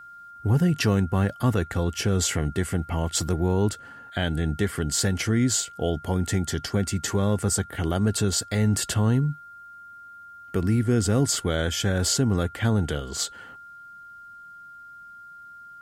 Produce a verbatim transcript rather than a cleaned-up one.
Were they joined by other cultures from different parts of the world and in different centuries, all pointing to twenty twelve as a calamitous end time? Believers elsewhere share similar calendars.